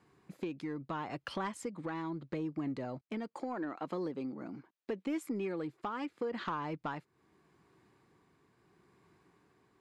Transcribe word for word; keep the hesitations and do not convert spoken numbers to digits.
figure by a classic round bay window in a corner of a living room. But this nearly five foot high by